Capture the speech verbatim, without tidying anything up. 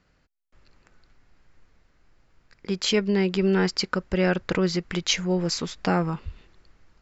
лечебная гимнастика при артрозе плечевого сустава